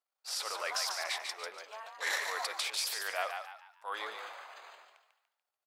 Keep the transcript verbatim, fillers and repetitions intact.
sort of like smash into it, wait for it to just figure it out for you.